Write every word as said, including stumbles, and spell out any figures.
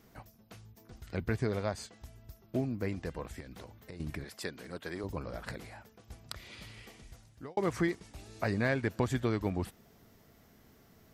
No. El precio del gas, un veinte por ciento, e increciendo, y no te digo con lo de Argelia. Luego me fui a llenar el depósito de combustible